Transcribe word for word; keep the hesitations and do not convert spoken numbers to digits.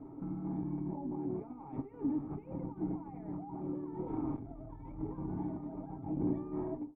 Oh my God! Dude, the stage is on fire!